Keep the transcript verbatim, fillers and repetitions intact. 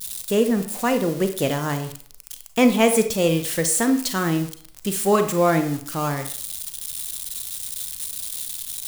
gave him quite a wicked eye, and hesitated for some time before drawing the card.